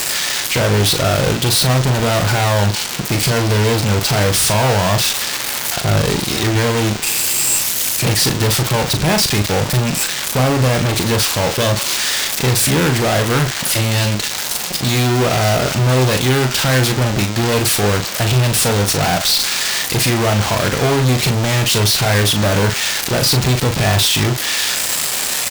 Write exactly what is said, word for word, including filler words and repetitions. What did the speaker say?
drivers, uh, just talking about how because there is no tire fall off, uh, it really makes it difficult to pass people. And why would that make it difficult? Well, if you're a driver and you uh, know that your tires are going to be good for a handful of laps if you run hard, or you can manage those tires better, let some people pass you,